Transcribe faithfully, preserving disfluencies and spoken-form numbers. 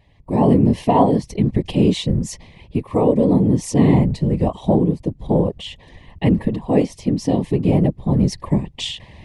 Growling the foulest imprecations, he crawled along the sand till he got hold of the porch, and could hoist himself again upon his crutch.